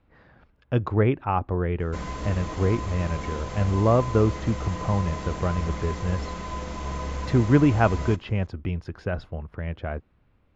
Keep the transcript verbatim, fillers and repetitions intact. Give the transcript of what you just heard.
a great operator and a great manager, and love those two components of running a business to really have a good chance of being successful in franchise.